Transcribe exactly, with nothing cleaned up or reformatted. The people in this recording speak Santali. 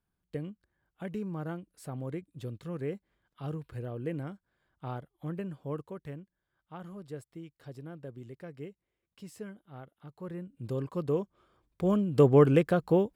ᱢᱤᱫᱴᱟᱝ ᱟᱹᱰᱤ ᱢᱟᱨᱟᱝ ᱥᱟᱢᱚᱨᱤᱠ ᱡᱚᱱᱛᱨᱚ ᱨᱮ ᱟᱹᱨᱩ ᱯᱷᱮᱨᱟᱣ ᱞᱮᱱᱟ ᱟᱨ ᱚᱸᱰᱮᱱ ᱦᱚᱲ ᱠᱚ ᱴᱷᱮᱱ ᱟᱨᱦᱚᱸ ᱡᱟᱹᱥᱛᱤ ᱠᱷᱟᱡᱱᱟ ᱫᱟᱹᱵᱤ ᱞᱮᱠᱟᱜᱮ ᱠᱤᱥᱟᱹᱬ ᱟᱨ ᱟᱠᱚᱨᱮᱱ ᱫᱚᱞ ᱠᱚᱫᱚ ᱯᱳᱱ ᱫᱚᱵᱚᱲ ᱞᱮᱠᱟ ᱠᱚ